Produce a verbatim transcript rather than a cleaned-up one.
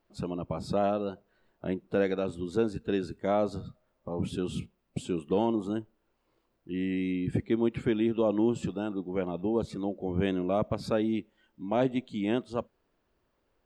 semana passada, a entrega das duzentas e treze casas para os seus, seus donos, né? E fiquei muito feliz do anúncio, né, do governador, assinou um convênio lá para sair mais de quinhentos